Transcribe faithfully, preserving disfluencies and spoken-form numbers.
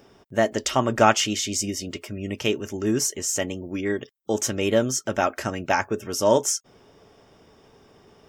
that the Tamagotchi she's using to communicate with Luz is sending weird ultimatums about coming back with results.